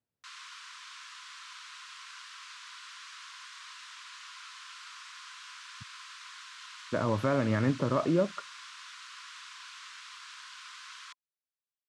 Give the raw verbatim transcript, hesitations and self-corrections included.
لا هو فعلا يعني انت رأيك.